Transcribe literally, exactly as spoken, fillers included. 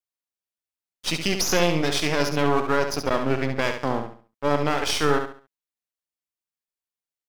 She keeps saying that she has no regrets about moving back home, but I'm not sure